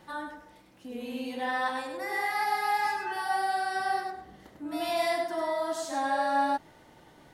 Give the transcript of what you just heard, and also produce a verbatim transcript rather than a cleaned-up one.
Királynemben méltóság.